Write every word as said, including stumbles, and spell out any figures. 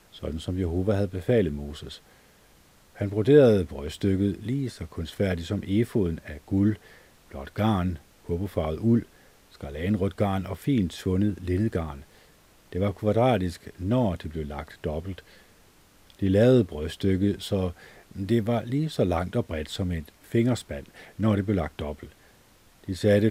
sådan som Jehova havde befalet Moses. Han broderede bryststykket lige så kunstfærdigt som efoden af guld, blåt garn, purpurfarvet uld, skarlagenrødt garn og fint svundet linnedgarn. Det var kvadratisk, når det blev lagt dobbelt. De lavede bryststykket, så det var lige så langt og bredt som et fingerspand, når det blev lagt dobbelt. De satte